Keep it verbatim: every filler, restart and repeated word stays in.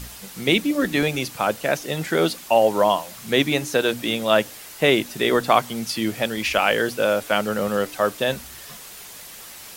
maybe we're doing these podcast intros all wrong. Maybe instead of being like, hey, today we're talking to Henry Shires, the founder and owner of Tarp Tent,